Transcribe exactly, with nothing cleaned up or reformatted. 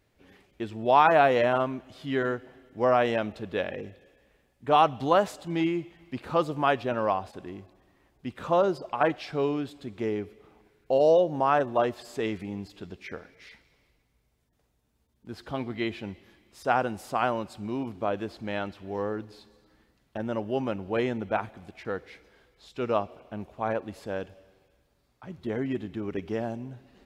is why I am here where I am today. God blessed me because of my generosity, because I chose to give all my life savings to the church. This congregation sat in silence, moved by this man's words, and then a woman way in the back of the church stood up and quietly said, "I dare you to do it again.